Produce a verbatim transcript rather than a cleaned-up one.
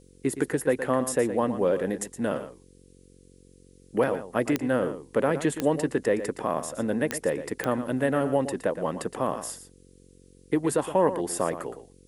is because they can't say one word and it's no. Well, I did know, but I just wanted the day to pass and the next day to come, and then I wanted that one to pass. It was a horrible cycle.